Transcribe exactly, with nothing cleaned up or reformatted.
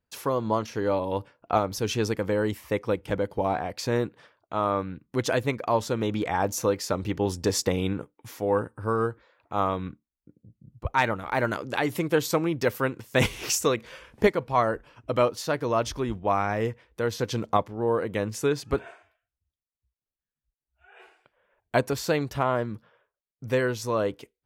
from Montreal, um, so she has like a very thick like Quebecois accent, um, which I think also maybe adds to like some people's disdain for her. Um, but I don't know. I don't know. I think there's so many different things to like pick apart about psychologically why there's such an uproar against this, but at the same time, there's like